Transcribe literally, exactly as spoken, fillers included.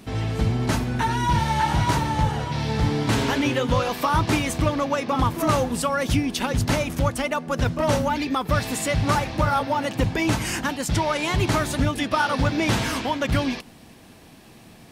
I need a loyal fan base blown away by my flows, or a huge house paid for tied up with a bow. I need my verse to sit right where I want it to be, and destroy any person who'll do battle with me. On the go you